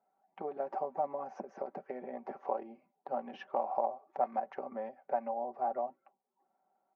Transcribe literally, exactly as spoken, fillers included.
دولت‌ها و مؤسسات غیرانتفاعی، دانشگاه‌ها و مجامع و نوآوران